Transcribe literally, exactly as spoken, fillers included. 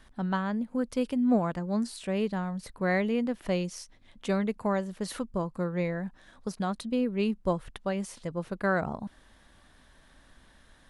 a man who had taken more than one straight arm squarely in the face during the course of his football career was not to be rebuffed by a slip of a girl.